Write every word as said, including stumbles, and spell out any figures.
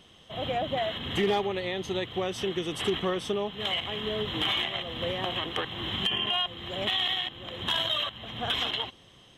Okay, okay. Do you not want to answer that question because it's too personal? No, I know you. You want to laugh. You want to laugh.